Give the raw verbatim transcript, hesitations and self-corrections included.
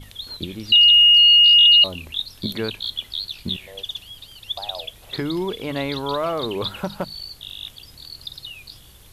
It is done. Good. Wow. Two in a row.